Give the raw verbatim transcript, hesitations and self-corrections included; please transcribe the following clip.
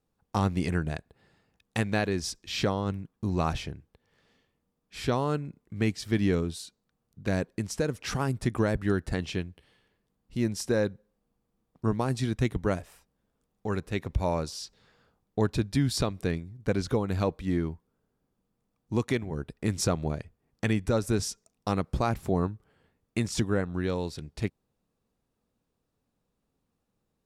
on the internet, and that is Sean Ulashin. Sean makes videos that instead of trying to grab your attention, he instead reminds you to take a breath or to take a pause or to do something that is going to help you look inward in some way. And he does this on a platform, Instagram Reels and TikTok.